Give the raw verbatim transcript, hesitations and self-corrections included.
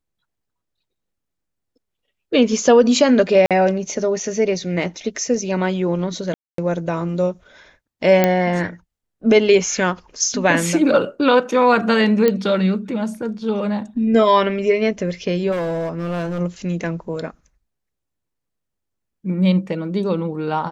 Quindi ti stavo dicendo che ho iniziato questa serie su Netflix, si chiama You, non so se la stai guardando. È bellissima, stupenda. Sì, l'ho l'ho guardata in due giorni, l'ultima stagione. No, non mi dire niente perché io non la- non l'ho finita ancora. Niente, non dico nulla.